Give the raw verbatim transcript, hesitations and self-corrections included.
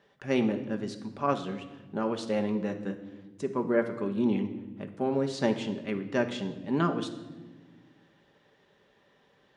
payment of its compositors, notwithstanding that the Typographical Union had formally sanctioned a reduction, and notwithstanding